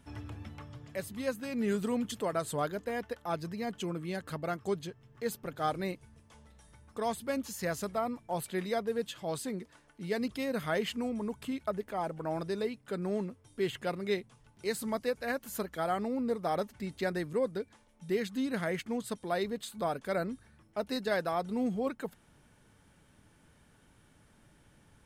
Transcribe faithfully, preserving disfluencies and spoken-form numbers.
S B S ਦੇ news room 'ਚ ਤੁਹਾਡਾ ਸਵਾਗਤ ਹੈ ਤੇ ਅੱਜ ਦੀਆਂ ਚੋਣਵੀਆਂ ਖਬਰਾਂ ਕੁਝ ਇਸ ਪ੍ਰਕਾਰ ਨੇ। ਕ੍ਰਾਸਬੈਂਚ ਸਿਆਸਤਦਾਨ ਆਸਟ੍ਰੇਲੀਆ ਦੇ ਵਿੱਚ ਹਾਊਸਿੰਗ ਯਾਨੀ ਕਿ ਰਿਹਾਇਸ਼ ਨੂੰ ਮਨੁੱਖੀ ਅਧਿਕਾਰ ਬਣਾਉਣ ਦੇ ਲਈ ਕਾਨੂੰਨ ਪੇਸ਼ ਕਰਨਗੇ। ਇਸ ਮਤੇ ਤਹਿਤ ਸਰਕਾਰਾਂ ਨੂੰ ਨਿਰਧਾਰਿਤ ਟੀਚਿਆਂ ਦੇ ਵਿਰੁੱਧ ਦੇਸ਼ ਦੀ ਰਿਹਾਇਸ਼ ਨੂੰ ਸਪਲਾਈ ਵਿੱਚ ਸੁਧਾਰ ਕਰਨ ਅਤੇ ਜਾਇਦਾਦ ਨੂੰ ਹੋਰ